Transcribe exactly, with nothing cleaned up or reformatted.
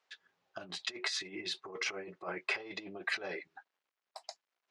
and Dixie is portrayed by Cady McClain.